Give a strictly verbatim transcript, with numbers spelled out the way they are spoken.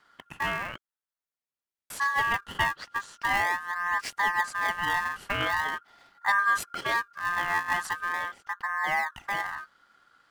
So he approached the stone in which there was never any fire, and was killed in the rivers of Ruth and America.